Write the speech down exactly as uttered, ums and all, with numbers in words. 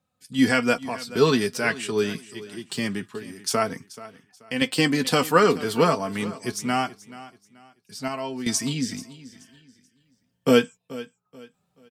you have that possibility, it's actually, it, it can be pretty exciting. And it can be a tough road as well. I mean, it's not, it's not always easy. But, but